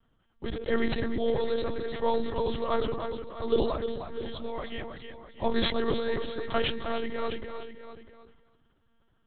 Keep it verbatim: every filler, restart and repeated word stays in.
With everything more or less under control, the doors were open a little later, snoring again, obviously relieved, patient nodding,